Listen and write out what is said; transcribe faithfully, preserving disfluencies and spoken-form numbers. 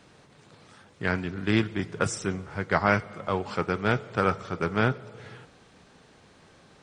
يعني الليل بيتقسم هجعات أو خدمات، ثلاث خدمات.